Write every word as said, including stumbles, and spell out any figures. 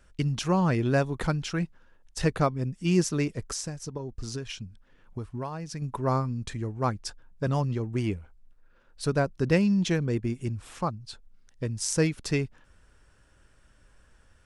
In dry, level country, take up an easily accessible position with rising ground to your right and on your rear, so that the danger may be in front and safety